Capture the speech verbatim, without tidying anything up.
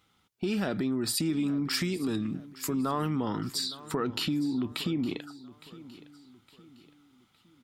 He had been receiving treatment for nine months for acute leukemia.